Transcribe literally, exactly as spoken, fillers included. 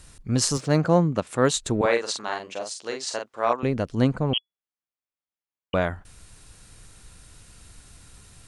Missus Lincoln, the first to weigh this man justly, said proudly that Lincoln where